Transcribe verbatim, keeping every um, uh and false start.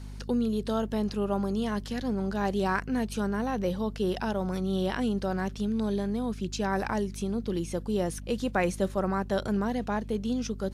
Umilitor pentru România chiar în Ungaria, Naționala de Hockey a României a intonat imnul neoficial al ținutului secuiesc. Echipa este formată în mare parte din jucători